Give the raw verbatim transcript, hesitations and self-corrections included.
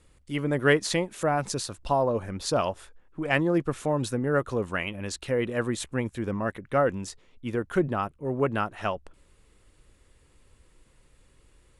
Even the great Saint Francis of Paolo himself, who annually performs the miracle of rain and is carried every spring through the market gardens, either could not or would not help.